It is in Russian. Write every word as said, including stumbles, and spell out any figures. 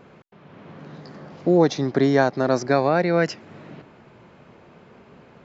очень приятно разговаривать